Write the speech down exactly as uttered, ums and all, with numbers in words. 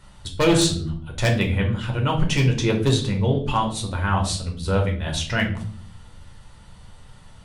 His boatswain attending him had an opportunity of visiting all parts of the house and observing their strength.